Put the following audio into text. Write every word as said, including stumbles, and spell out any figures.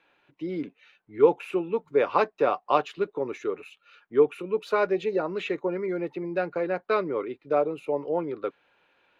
değil, yoksulluk ve hatta açlık konuşuyoruz. Yoksulluk sadece yanlış ekonomi yönetiminden kaynaklanmıyor. İktidarın son on yılda